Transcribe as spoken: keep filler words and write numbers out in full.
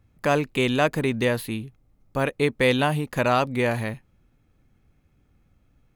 ਕੱਲ੍ਹ ਕੇਲਾ ਖ਼ਰੀਦਿਆ ਸੀ ਪਰ ਇਹ ਪਹਿਲਾਂ ਹੀ ਖ਼ਰਾਬ ਗਿਆ ਹੈ।